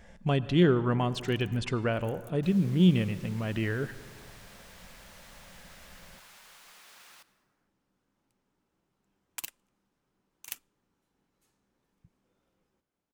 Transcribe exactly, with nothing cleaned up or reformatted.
My dear, remonstrated Mister Rattle, I didn't mean anything, my dear.